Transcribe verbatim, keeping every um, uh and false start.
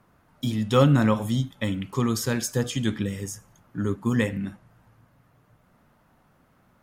Ils donnent alors vie à une colossale statue de glaise, le golem.